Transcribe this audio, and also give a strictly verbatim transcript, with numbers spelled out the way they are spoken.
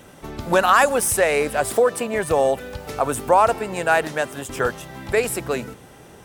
When I was saved, I was fourteen years old. I was brought up in the United Methodist Church. Basically,